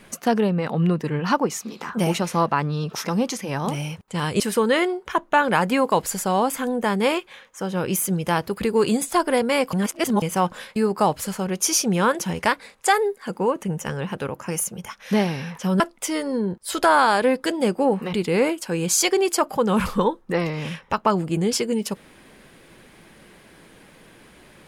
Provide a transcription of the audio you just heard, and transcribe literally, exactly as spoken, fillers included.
인스타그램에 업로드를 하고 있습니다. 네. 오셔서 많이 구경해주세요. 네. 자, 이 주소는 팟빵 라디오가 없어서 상단에 써져 있습니다. 또 그리고 인스타그램에 에서 라디오가 없어서를 치시면 저희가 짠! 하고 등장을 하도록 하겠습니다. 네. 자, 오늘 같은 수다를 끝내고 네. 우리를 저희의 시그니처 코너로 네. 빡빡 우기는 시그니처